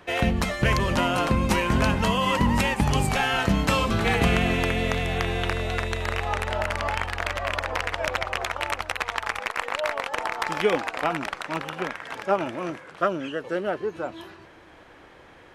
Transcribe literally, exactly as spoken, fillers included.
pregonando en las noches, buscando querer. Chichón, vamos, vamos, Chichón. Vamos, vamos, vamos, ya termina la fiesta.